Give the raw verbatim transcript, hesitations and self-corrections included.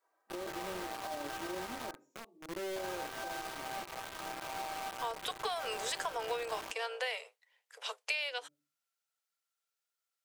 아, 조금 무식한 방법인 것 같긴 한데 그 밖에가